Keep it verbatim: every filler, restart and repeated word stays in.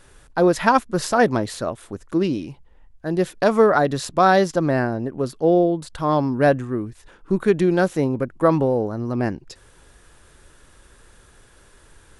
I was half beside myself with glee, and if ever I despised a man, it was old Tom Redruth, who could do nothing but grumble and lament.